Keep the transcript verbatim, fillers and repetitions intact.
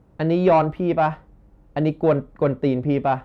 อันนี้ย้อนพี่ปะอันนี้กวนกวนตีนพี่ปะ